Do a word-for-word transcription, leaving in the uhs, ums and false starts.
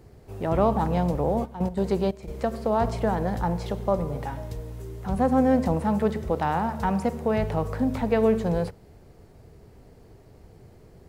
여러 방향으로 암 조직에 직접 쏘아 치료하는 암치료법입니다. 방사선은 정상 조직보다 암세포에 더 큰 타격을 주는